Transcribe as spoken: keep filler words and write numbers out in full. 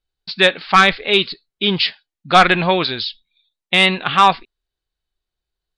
that five eighths inch garden hoses and half